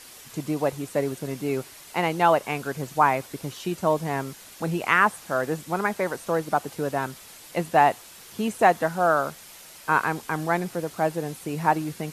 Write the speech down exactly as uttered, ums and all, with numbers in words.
to do what he said he was going to do. And I know it angered his wife because she told him when he asked her, this is one of my favorite stories about the two of them, is that he said to her, I'm, I'm running for the presidency. How do you think